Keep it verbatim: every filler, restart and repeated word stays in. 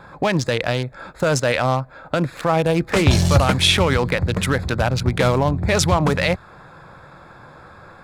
Wednesday A, Thursday R, and Friday P. But I'm sure you'll get the drift of that as we go along. Here's one with A.